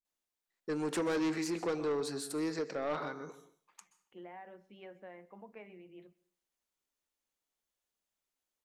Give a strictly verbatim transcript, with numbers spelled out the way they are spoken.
Es mucho más difícil cuando se estudia y se trabaja, ¿no? Claro, sí, o sea, es como que dividir